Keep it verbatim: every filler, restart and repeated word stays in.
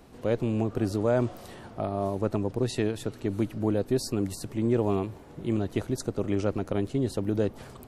Поэтому мы призываем э, в этом вопросе все-таки быть более ответственным, дисциплинированным именно тех лиц, которые лежат на карантине, соблюдать